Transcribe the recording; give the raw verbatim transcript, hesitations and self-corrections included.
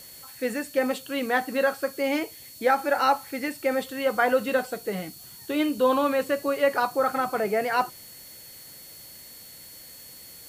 Physics, chemistry, math भी रख सकते हैं, या फिर आप फिजिक्स, केमिस्ट्री या बायोलॉजी रख सकते हैं। तो इन दोनों में से कोई एक आपको रखना पड़ेगा, यानी आप